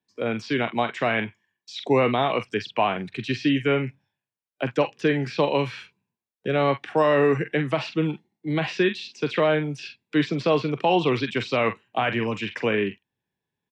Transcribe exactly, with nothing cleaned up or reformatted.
and Sunak might try and squirm out of this bind. Could you see them adopting sort of, you know, a pro-investment message to try and boost themselves in the polls, or is it just so ideologically